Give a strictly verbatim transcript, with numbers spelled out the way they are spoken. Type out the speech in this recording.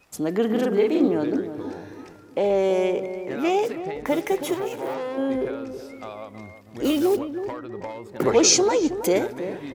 Aslında gırgırı bile bilmiyordum. Ee, ve karikatür e, ilginç, hoşuma gitti.